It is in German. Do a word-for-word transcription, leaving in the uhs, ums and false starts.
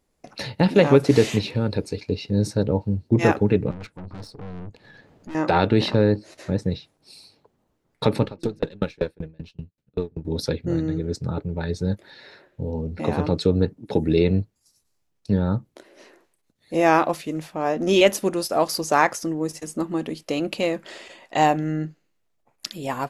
Ja, vielleicht Ja, wollte sie das nicht hören tatsächlich. Das ist halt auch ein guter ja, Punkt, den du angesprochen hast. Und ja, dadurch ja. halt, weiß nicht, Konfrontation ist halt immer schwer für den Menschen. Irgendwo, sag ich mal, in einer Mhm. gewissen Art und Weise. Und Ja. Konfrontation mit Problemen, ja. Ja, auf jeden Fall. Nee, jetzt, wo du es auch so sagst und wo ich es jetzt nochmal durchdenke, ähm, ja,